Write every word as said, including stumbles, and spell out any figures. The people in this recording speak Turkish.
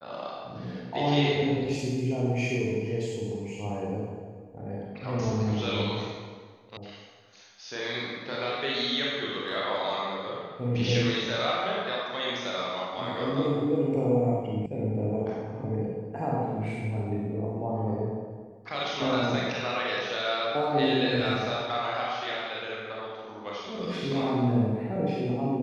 Aa, peki Ailenin işte güzel bir şey olur. Jest olur sayede. Hani ya hem çok güzel anneannemin olur. Senin Peder Bey iyi yapıyordur ya o mangalı. benim benim Pişirmeyi sever mi? Yapmayı mı sever ma- ya mangalda? benim benim peder her türlü. Benim peder hani her türlüsünü hallediyor mangalın. Karışma Aa, dersen kenara geçer. aynen Eyle öyle. dersen ben her şeyi hallederim der oturur başında Her şeyi diyorsun. halleder. Her şeyi halleder.